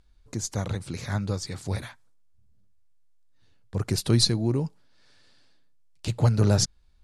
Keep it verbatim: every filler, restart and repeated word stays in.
que está reflejando hacia afuera. Porque estoy seguro que cuando las